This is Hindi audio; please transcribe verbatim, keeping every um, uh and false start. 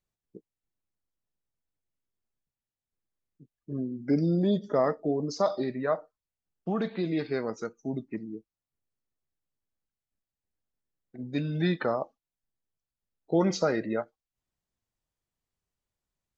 दिल्ली का कौन सा एरिया फूड के लिए फेमस है, फूड के लिए? दिल्ली का कौन सा एरिया